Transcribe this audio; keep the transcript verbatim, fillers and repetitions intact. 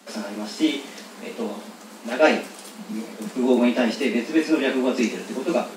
たくさんありますし、えっと、長い符号語に対して別々の略語がついているということが